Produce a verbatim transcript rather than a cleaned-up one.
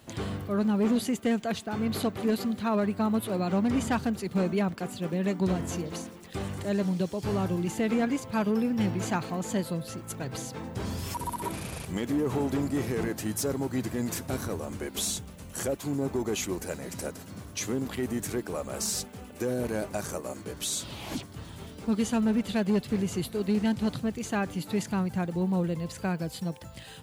კორონავირუსის დელტა შტამი მსოფლიოს მთავარი გამოწვევა, რომელიც სახელმწიფოები ამკაცრებენ რეგულაციებს. ტელემუნდო პოპულარული სერიალის ფარული ვნების ახალ სეზონს იწყებს. Media Holding-ი ჰერეთი წარმოგიდგენთ ახალ ამბებს. ხათუნა გოგაშვილთან ერთად ჩვენ ვყიდით რეკლამას და არა ახალ ამბებს. მოგესალმებით რადიო თბილისის სტუდიიდან თოთხმეტი საათისთვის განვითარებულ მოვლენებს გააგაცნობთ.